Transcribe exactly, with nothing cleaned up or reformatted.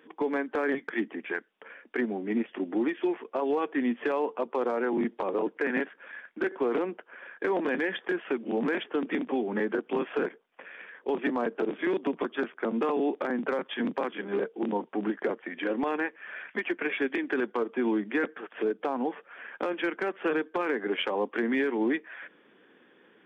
comentarii critice. Primul ministru Burisov a luat inițial apărarea lui Pavel Tenev, declarând: "E omenește să glumești în timpul unei deplasări." O zi mai târziu, după ce scandalul a intrat și în paginile unor publicații germane, vicepreședintele partidului Gerd, Tsvetanov, a încercat să repare greșeala premierului,